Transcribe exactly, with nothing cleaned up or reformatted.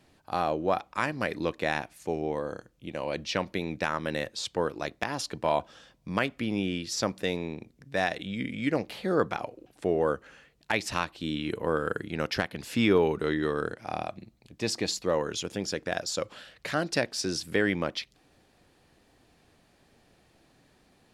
uh, what I might look at for, you know, a jumping dominant sport like basketball might be something that you, you don't care about for ice hockey or, you know, track and field or your um, discus throwers or things like that. So context is very much